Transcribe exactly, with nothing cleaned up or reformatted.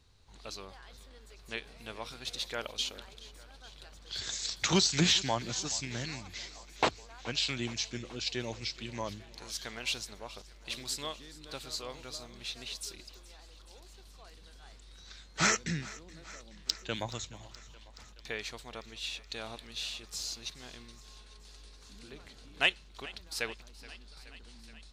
Also, eine ne Wache richtig geil ausschalten. Tu's nicht, Mann, es ist ein Mensch. Menschenleben spielen, stehen auf dem Spiel, Mann. Das ist kein Mensch, das ist eine Wache. Ich muss nur dafür sorgen, dass er mich nicht sieht. Der macht es mal. Okay, ich hoffe mal, der hat mich, der hat mich jetzt nicht mehr im Blick. Nein, gut, sehr gut.